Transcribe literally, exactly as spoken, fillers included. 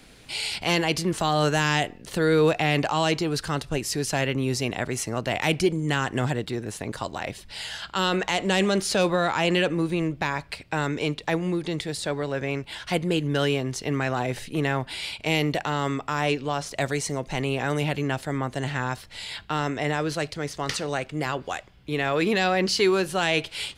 And I didn't follow that through, and all I did was contemplate suicide and using every single day. I did not know how to do this thing called life. Um, at nine months sober, I ended up moving back. Um, in, I moved into a sober living. I had made millions in my life, you know, and um, I lost every single penny. I only had enough for a month and a half. Um, and I was like to my sponsor, like, now what? You know, you know, and she was like,